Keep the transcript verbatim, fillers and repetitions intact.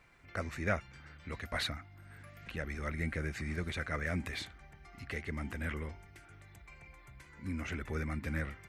caducidad. Lo que pasa que ha habido alguien que ha decidido que se acabe antes y que hay que mantenerlo y no se le puede mantener